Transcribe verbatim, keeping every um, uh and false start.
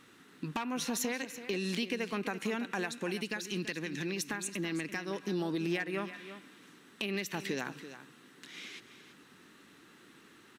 Vamos a ser el dique de contención a las políticas intervencionistas en el mercado inmobiliario en esta ciudad.